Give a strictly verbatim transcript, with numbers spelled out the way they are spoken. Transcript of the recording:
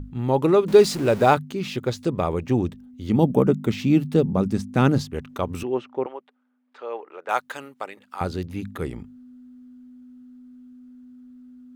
مۄغلو دٔسۍ لداخ کہِ شکستہٕ باوجوٗد، یِمو گۄڈٕ کٔشیٖر تہٕ بلتستانس پٮ۪ٹھ قبضہٕ اوس کوٚرمُت، تھٲو لداخن پنٕنۍ آزٲدی قٲیِم۔